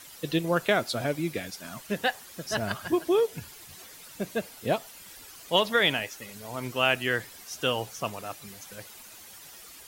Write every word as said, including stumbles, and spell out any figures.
it didn't work out, so I have you guys now. So, whoop, whoop. Yep. Well, it's very nice, Daniel. I'm glad you're still somewhat optimistic.